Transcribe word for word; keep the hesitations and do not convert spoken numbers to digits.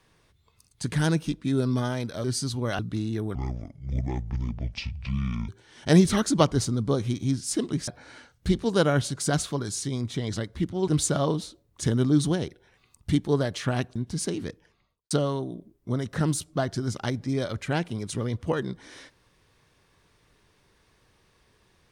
to kind of keep you in mind of this is where I'd be or what, what I've been able to do. And he talks about this in the book. He, he simply said, people that are successful at seeing change, like people themselves tend to lose weight. People that track tend to save it. So when it comes back to this idea of tracking, it's really important.